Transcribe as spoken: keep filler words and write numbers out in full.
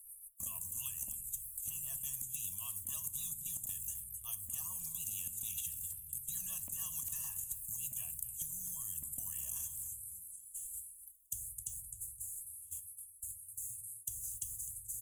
The Blend, K F M B Mont Belvieu, Houston, a Gow Media station. If you're not down with that, we got two words for you.